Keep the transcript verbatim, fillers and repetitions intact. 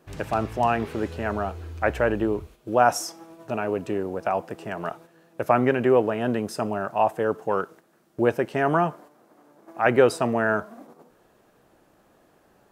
If I'm flying for the camera, I try to do less than I would do without the camera. If I'm gonna do a landing somewhere off airport with a camera, I go somewhere